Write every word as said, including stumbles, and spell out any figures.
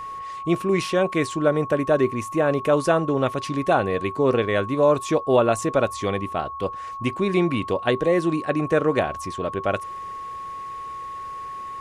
Influisce anche sulla mentalità dei cristiani, causando una facilità nel ricorrere al divorzio o alla separazione di fatto. Di qui l'invito ai presuli ad interrogarsi sulla preparazione